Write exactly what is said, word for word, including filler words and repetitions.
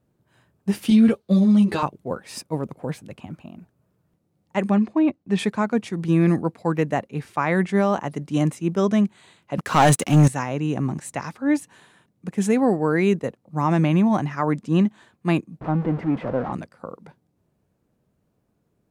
The feud only got worse over the course of the campaign. At one point, the Chicago Tribune reported that a fire drill at the D N C building had caused anxiety among staffers because they were worried that Rahm Emanuel and Howard Dean might bump into each other on the curb.